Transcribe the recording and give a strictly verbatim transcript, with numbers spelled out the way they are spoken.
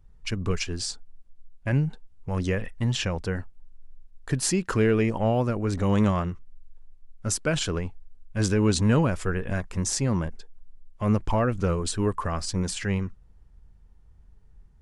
to bushes, and, while yet in shelter, could see clearly all that was going on, especially as there was no effort at concealment on the part of those who were crossing the stream.